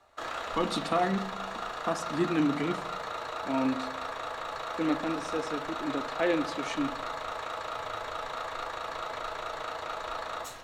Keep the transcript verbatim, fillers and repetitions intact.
heutzutage fast jeden im Begriff und ich finde, man kann das sehr, sehr gut unterteilen zwischen